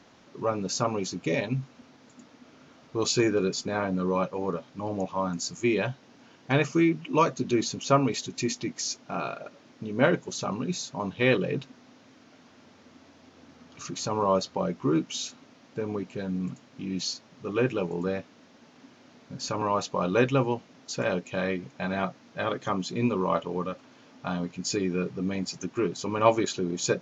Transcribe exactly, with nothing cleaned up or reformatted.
run the summaries again, we'll see that it's now in the right order, normal, high and severe. And if we'd like to do some summary statistics, uh, numerical summaries on hair lead, if we summarize by groups, then we can use the lead level there and summarize by lead level, say OK, and out, out it comes in the right order, and we can see the, the means of the groups. I mean, obviously we've set